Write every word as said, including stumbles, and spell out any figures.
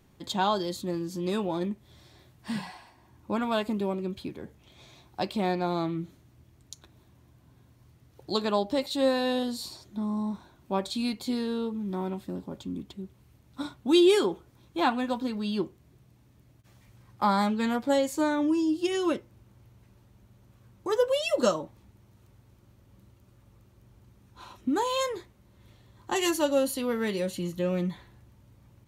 childish and it's a new one. Wonder what I can do on a computer. I can, um, look at old pictures. No. Watch YouTube. No, I don't feel like watching YouTube. Wii U! Yeah, I'm gonna go play Wii U. I'm gonna play some Wii U. Where'd the Wii U go? Man! I guess I'll go see what radio she's doing.